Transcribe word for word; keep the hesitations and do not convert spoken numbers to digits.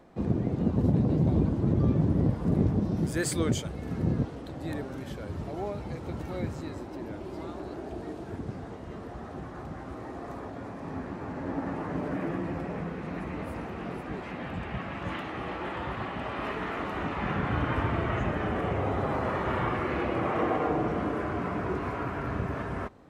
Здесь лучше. Тут дерево мешает. А вот это твое здесь затерялось.